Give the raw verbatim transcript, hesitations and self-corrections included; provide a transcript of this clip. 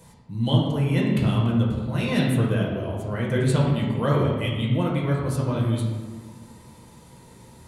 monthly income and the plan for that wealth, right? They're just helping you grow it. And you want to be working with someone who's